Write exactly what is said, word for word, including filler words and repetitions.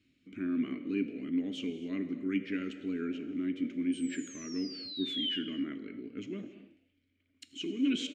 Paramount label, and also a lot of the great jazz players of the nineteen twenties in Chicago were featured on that label as well. So we're going to